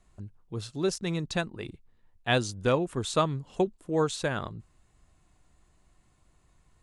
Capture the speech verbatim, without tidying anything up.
was listening intently, as though for some hoped-for sound.